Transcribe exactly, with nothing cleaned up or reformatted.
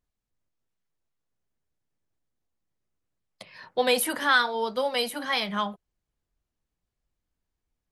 我没去看，我都没去看演唱会。